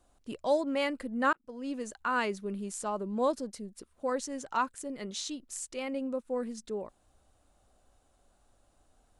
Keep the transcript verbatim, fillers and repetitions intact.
The old man could not believe his eyes when he saw the multitudes of horses, oxen, and sheep standing before his door.